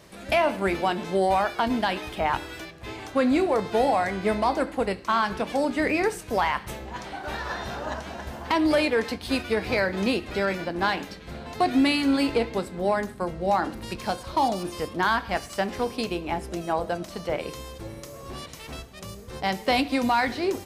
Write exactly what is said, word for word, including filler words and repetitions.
Everyone wore a nightcap. When you were born, your mother put it on to hold your ears flat, and later to keep your hair neat during the night. But mainly it was worn for warmth because homes did not have central heating as we know them today. And thank you, Margie.